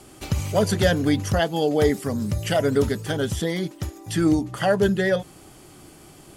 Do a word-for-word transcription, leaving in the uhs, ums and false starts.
Once again, we travel away from Chattanooga, Tennessee to Carbondale,